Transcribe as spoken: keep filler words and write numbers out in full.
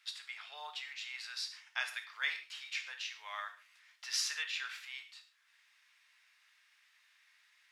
is to behold you, Jesus, as the great teacher that you are, to sit at your feet,